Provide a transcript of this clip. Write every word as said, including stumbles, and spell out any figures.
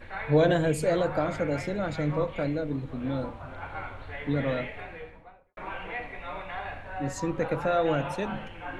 هو انا هسألك عشر اسئلة عشان اتوقع اللعب اللي في دماغك. ايه رأيك؟ بس انت كفاءة وهتسد.